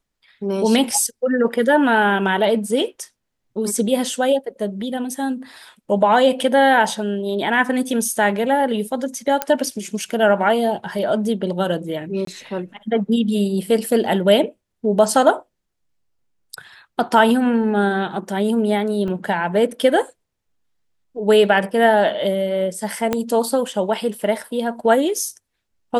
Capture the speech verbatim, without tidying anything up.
ماشي. وميكس كله كده مع معلقة زيت، وسيبيها شوية في التتبيلة مثلا ربعاية كده، عشان يعني أنا عارفة إن انتي مستعجلة، اللي يفضل تسيبيها أكتر بس مش مشكلة، ربعاية هيقضي بالغرض يعني. ماشي حلو. بعد كده تجيبي فلفل ألوان وبصلة، قطعيهم قطعيهم يعني مكعبات كده. وبعد كده آه، سخني طاسة وشوحي الفراخ فيها كويس.